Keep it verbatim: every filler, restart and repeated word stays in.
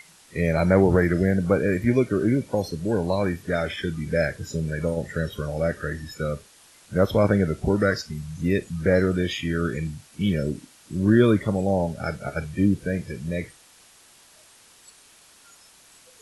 And I know we're ready to win. But if you look across the board, a lot of these guys should be back, assuming they don't transfer and all that crazy stuff. And that's why I think if the quarterbacks can get better this year and, you know, really come along, I, I do think that next